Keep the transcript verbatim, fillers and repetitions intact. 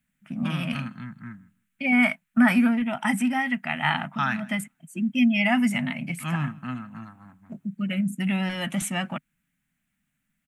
時に、うんうんうんうん、で、まあいろいろ味があるから子供たちが真剣に選ぶじゃないですか。はい、うんうんうんうん、これにする、私はこれ